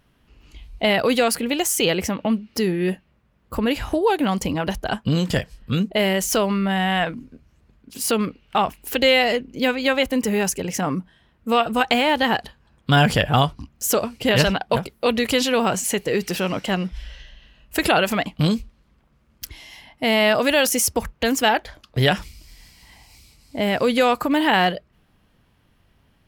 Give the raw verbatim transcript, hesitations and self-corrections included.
Eh, och jag skulle vilja se liksom, om du kommer ihåg någonting av detta. Mm, okay. mm. eh, som, eh, som, ja, för det, jag, jag vet inte hur jag ska liksom, vad, vad är det här? Nej, okej, okay, ja. Så kan jag ja, känna. Och, ja. och du kanske då har sett det utifrån och kan förklara för mig. Mm. Eh, och vi rör oss i sportens värld. Ja. Eh, och jag kommer här